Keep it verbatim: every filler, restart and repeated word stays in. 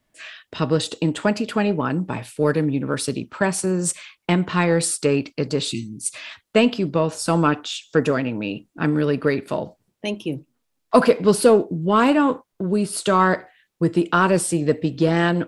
Published in twenty twenty-one by Fordham University Press's Empire State Editions. Thank you both so much for joining me. I'm really grateful. Thank you. Okay, well, so why don't we start with the Odyssey that began